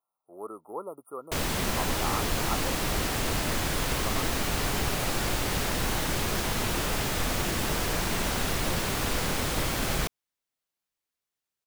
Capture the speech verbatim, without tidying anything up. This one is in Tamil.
ஒரு கோல் அடிச்சோன்னு